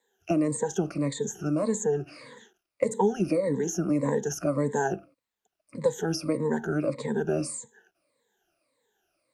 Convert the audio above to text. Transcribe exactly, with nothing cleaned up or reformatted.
and ancestral connections to the medicine, it's only very recently that I discovered that the first written record of cannabis